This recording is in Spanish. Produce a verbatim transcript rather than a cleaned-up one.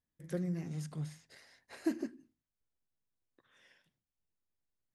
Esto ni nada de esas cosas.